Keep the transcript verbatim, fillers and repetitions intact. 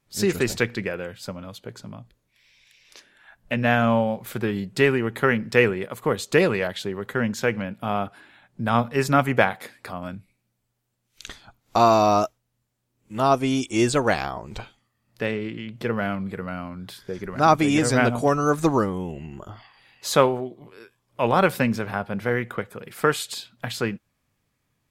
See if they stick together. Someone else picks them up. And now for the daily recurring, daily, of course, daily actually, recurring segment. Uh, now, is Na'vi back, Colin? Uh, Na'vi is around. They get around, get around, they get around. Na'vi is around. In the corner of the room. So, a lot of things have happened very quickly. First, actually,